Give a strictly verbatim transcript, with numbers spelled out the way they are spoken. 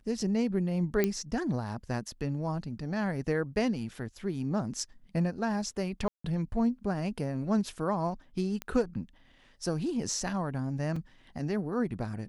There's a neighbor named Brace Dunlap that's been wanting to marry their Benny for three months, and at last they told him point blank and once for all he couldn't. So he has soured on them, and they're worried about it.